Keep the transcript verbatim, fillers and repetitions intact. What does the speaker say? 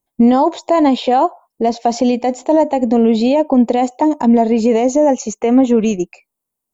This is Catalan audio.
No obstant això, les facilitats de la tecnologia contrasten amb la rigidesa del sistema jurídic.